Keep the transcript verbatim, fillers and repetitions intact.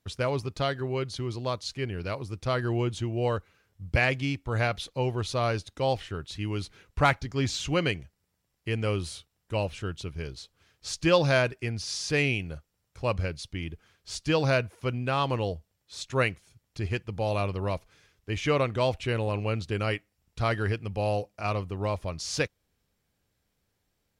course, that was the Tiger Woods who was a lot skinnier. That was the Tiger Woods who wore baggy, perhaps oversized golf shirts. He was practically swimming in those golf shirts of his. Still had insane clubhead speed. Still had phenomenal strength to hit the ball out of the rough. They showed on Golf Channel on Wednesday night Tiger hitting the ball out of the rough on six.